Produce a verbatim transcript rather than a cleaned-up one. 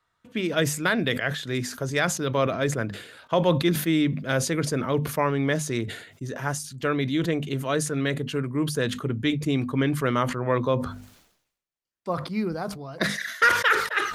Be Icelandic actually, because he asked about Iceland. How about Gylfi uh, Sigurdsson outperforming Messi? He's asked Jeremy, do you think if Iceland make it through the group stage, could a big team come in for him after the World Cup? Fuck you, that's what.